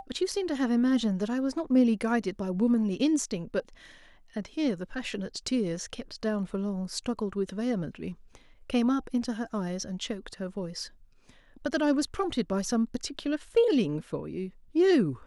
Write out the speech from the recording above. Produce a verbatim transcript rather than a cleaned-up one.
but you seem to have imagined that I was not merely guided by womanly instinct, but—" and here the passionate tears, kept down for long, struggled with vehemently, came up into her eyes and choked her voice, "but that I was prompted by some particular feeling for you. You!